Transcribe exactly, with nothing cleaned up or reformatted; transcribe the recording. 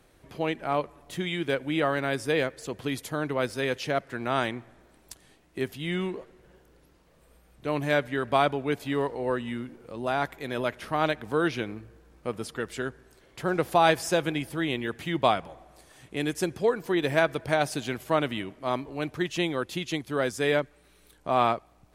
Point out to you that we are in Isaiah, so please turn to Isaiah chapter nine. If you don't have your Bible with you or you lack an electronic version of the Scripture, turn to five seventy-three in your pew Bible. And it's important for you to have the passage in front of you. Um, when preaching or teaching through Isaiah, uh,